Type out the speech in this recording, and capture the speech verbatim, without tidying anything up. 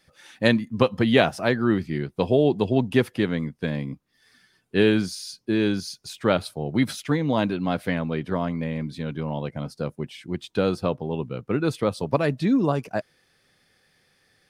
And but but yes, I agree with you. The whole the whole gift giving thing is is stressful. We've streamlined it in my family, drawing names, you know, doing all that kind of stuff, which which does help a little bit, but it is stressful. But I do like I,